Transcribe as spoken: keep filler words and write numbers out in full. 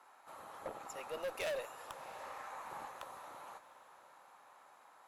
Take a look at it.